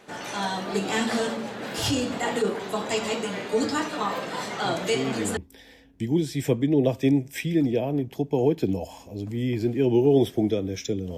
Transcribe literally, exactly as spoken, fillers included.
uh, bình an hơn khi đã được vòng tay Thái Bình cứu thoát họ ở bên biên giới. Wie gut ist die Verbindung nach den vielen Jahren die Truppe heute noch? Also wie sind Ihre Berührungspunkte an der Stelle noch?